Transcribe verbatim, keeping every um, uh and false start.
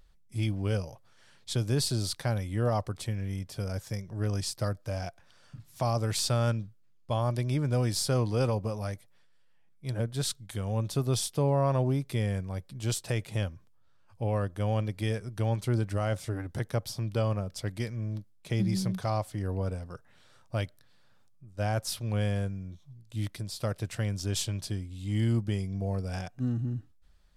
He will. So this is kind of your opportunity to, I think, really start that father-son bonding, even though he's so little, but like, you know, just going to the store on a weekend, like just take him, or going to get, going through the drive-thru to pick up some donuts, or getting Katie mm-hmm. some coffee or whatever. Like, that's when you can start to transition to you being more that. Mm-hmm.